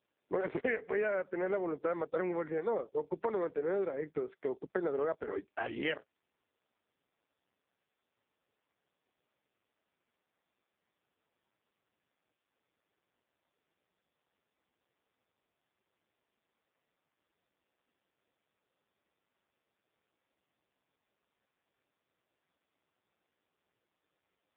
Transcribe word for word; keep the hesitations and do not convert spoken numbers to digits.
Bueno, voy a tener la voluntad de matar a un policía. No, ocupan noventa y nueve drogadictos que ocupen la droga, pero ayer.